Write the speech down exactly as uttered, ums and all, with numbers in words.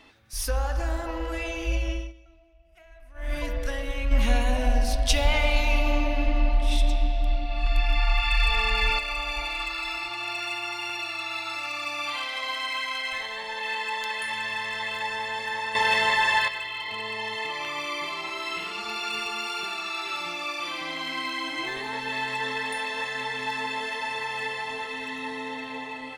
Suddenly, everything has changed.